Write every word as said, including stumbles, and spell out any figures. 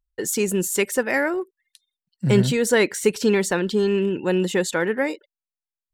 season six of Arrow, mm-hmm. and she was like sixteen or seventeen when the show started, right?